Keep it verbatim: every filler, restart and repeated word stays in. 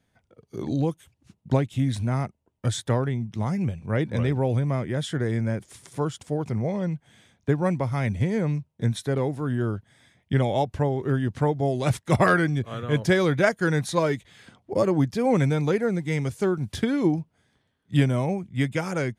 look like he's not a starting lineman, right? And right. they roll him out yesterday in that first fourth and one. They run behind him instead over your, you know, all pro or your Pro Bowl left guard and, and Taylor Decker. And it's like, what are we doing? And then later in the game, a third and two, you know, you got to